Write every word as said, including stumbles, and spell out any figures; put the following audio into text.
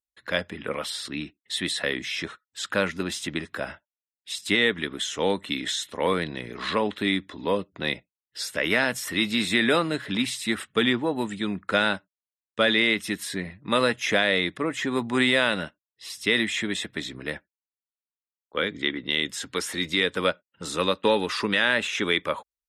капель росы, свисающих с каждого стебелька. Стебли высокие, стройные, желтые и плотные, стоят среди зеленых листьев полевого вьюнка, полетицы, молочая и прочего бурьяна, стелющегося по земле. Кое-где виднеется посреди этого золотого, шумящего и пахучего